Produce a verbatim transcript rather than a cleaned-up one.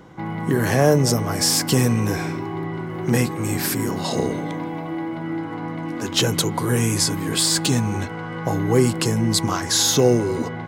Your hands on my skin make me feel whole. The gentle graze of your skin awakens my soul.